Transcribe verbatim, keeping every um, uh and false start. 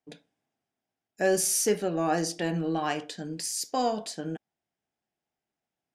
as civilized, enlightened, Spartan,